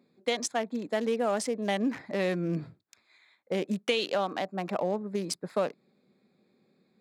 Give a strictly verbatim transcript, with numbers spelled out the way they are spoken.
den strategi, der ligger også en anden øhm, øh, idé om, at man kan overbevise befolkningen